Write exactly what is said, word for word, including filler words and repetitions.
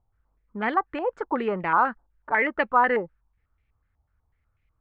நல்லா தேய்ச்சு குளியேண்டா, கழுத்த பாரு.